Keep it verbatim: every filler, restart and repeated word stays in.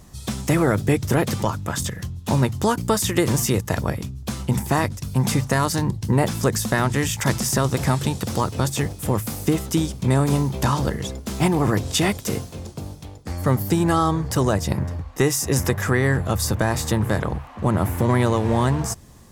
They were a big threat to Blockbuster, only Blockbuster didn't see it that way. In fact, in two thousand, Netflix founders tried to sell the company to Blockbuster for fifty million dollars and were rejected. From phenom to legend, this is the career of Sebastian Vettel, one of Formula One's